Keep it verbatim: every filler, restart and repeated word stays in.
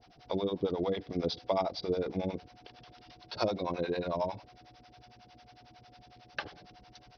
a little bit away from the spot so that it won't tug on it at all.